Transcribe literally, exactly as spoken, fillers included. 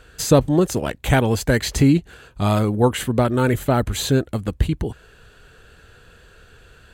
Supplements like Catalyst X T uh, works for about ninety-five percent of the people.